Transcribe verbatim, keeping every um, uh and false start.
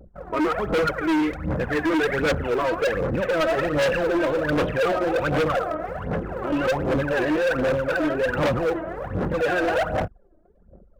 ونحب الأكلي يفيدون جزاكم الله خيرا. يقول أنه مشكلات ومحجرات أنه من العلم أنه من عرفوا، فلهذا